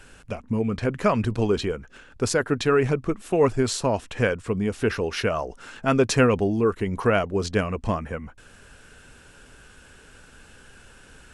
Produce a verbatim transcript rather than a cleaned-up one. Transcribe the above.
That moment had come to Politian. The secretary had put forth his soft head from the official shell, and the terrible lurking crab was down upon him.